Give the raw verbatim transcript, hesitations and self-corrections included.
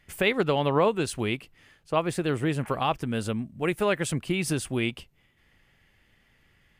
favored, though, on the road this week. So obviously there's reason for optimism. What do you feel like are some keys this week